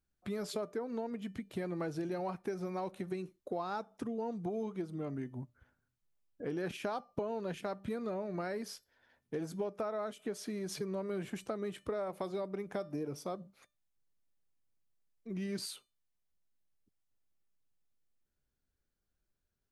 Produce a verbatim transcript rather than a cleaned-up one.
Pinha só tem um nome de pequeno, mas ele é um artesanal que vem quatro hambúrgueres, meu amigo. Ele é chapão, não é chapinha não, mas eles botaram, acho que esse, esse nome justamente pra fazer uma brincadeira, sabe? Isso.